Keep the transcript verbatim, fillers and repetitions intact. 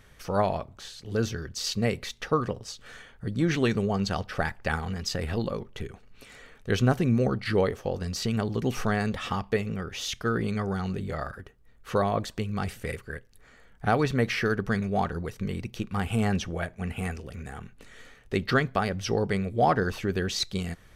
Frogs, lizards, snakes, turtles are usually the ones I'll track down and say hello to. There's nothing more joyful than seeing a little friend hopping or scurrying around the yard. Frogs being my favorite. I always make sure to bring water with me to keep my hands wet when handling them. They drink by absorbing water through their skin